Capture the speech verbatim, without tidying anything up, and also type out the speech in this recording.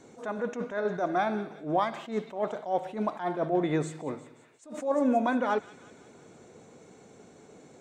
attempted to tell the man what he thought of him and about his school. So for a moment, I'll